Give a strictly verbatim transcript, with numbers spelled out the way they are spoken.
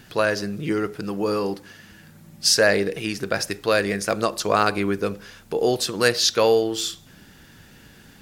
players in Europe and the world say that he's the best they've played against. I'm not to argue with them, but ultimately Scholes,